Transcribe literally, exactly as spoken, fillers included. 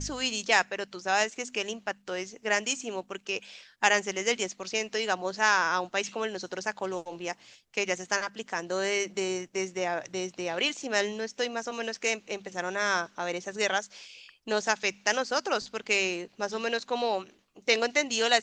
subir y ya, pero tú sabes que es que el impacto es grandísimo porque aranceles del diez por ciento, digamos, a, a un país como el nosotros, a Colombia, que ya se están aplicando de- de- desde, a- desde abril, si mal no estoy, más o menos que em- empezaron a, a ver esas guerras, nos afecta a nosotros, porque más o menos como tengo entendido, la